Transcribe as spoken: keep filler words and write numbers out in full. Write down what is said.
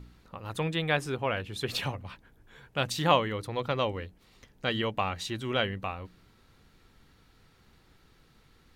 好，那中间应该是后来去睡觉了吧？那七号有从头看到尾，那也有把协助赖云把